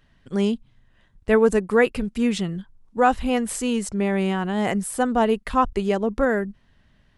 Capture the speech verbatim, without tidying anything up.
There was a great confusion. Rough hands seized Mariana, and somebody caught the yellow bird.